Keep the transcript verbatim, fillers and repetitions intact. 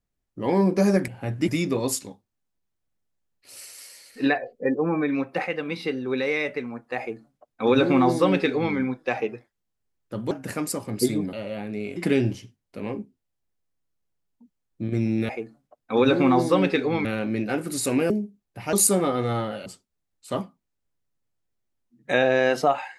الأمم المتحدة هتديك جديدة أصلا. لا، الأمم المتحدة مش الولايات المتحدة. أقول لك منظمة الأمم مم. المتحدة. طب بعد خمسة وخمسين آه، يعني كرنج. تمام. من أقول لك منظمة الأمم. مم. من ألف وتسعمية لحد، بص أنا أنا صح؟ آه صح.